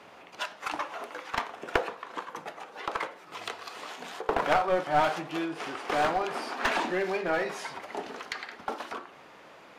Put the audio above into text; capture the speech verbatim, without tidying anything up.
Cutler packages this balance extremely nice.